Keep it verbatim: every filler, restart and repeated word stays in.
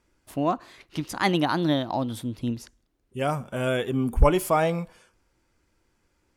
vor. Gibt es einige andere Autos und Teams? Ja, äh, im Qualifying